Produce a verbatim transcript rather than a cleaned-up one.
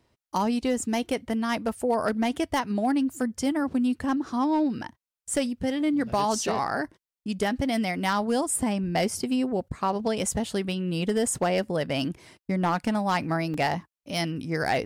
All you do is make it the night before or make it that morning for dinner when you come home. So you put it in your Let ball jar. You dump it in there. Now, I will say most of you will probably, especially being new to this way of living, you're not going to like moringa in your oats.